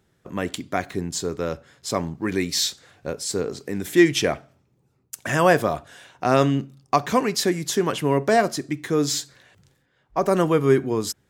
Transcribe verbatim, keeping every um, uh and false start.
make it back into the some release at, uh, in the future. However, um, I can't really tell you too much more about it because I don't know whether it was